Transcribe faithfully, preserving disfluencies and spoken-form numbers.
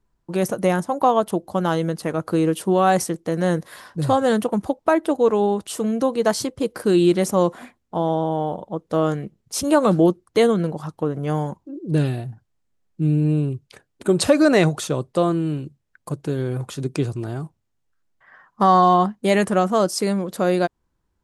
거기에 대한 성과가 좋거나 아니면 제가 그 일을 좋아했을 때는 네. 처음에는 조금 폭발적으로 중독이다시피 그 일에서 어, 어떤 신경을 못 떼놓는 것 같거든요. 네. 음, 그럼 최근에 혹시 어떤 것들 혹시 느끼셨나요? 어, 예를 들어서 지금 저희가